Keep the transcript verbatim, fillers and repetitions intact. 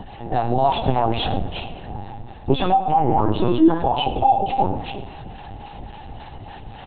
and got lost in our sins. Listen up, my words, those are your apostle Paul's words.